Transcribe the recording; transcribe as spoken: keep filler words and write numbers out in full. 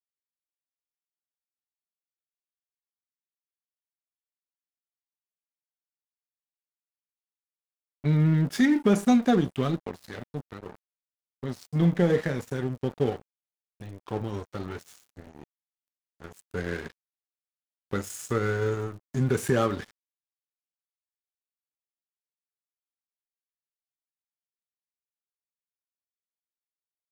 Mm, sí, bastante habitual, por cierto, pero pues nunca deja de ser un poco incómodo, tal vez. Este, pues eh, indeseable.